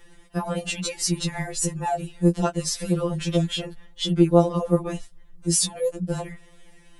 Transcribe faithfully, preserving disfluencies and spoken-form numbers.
I will introduce you to Harrison Matty, who thought this fatal introduction should be well over with, the sooner the better.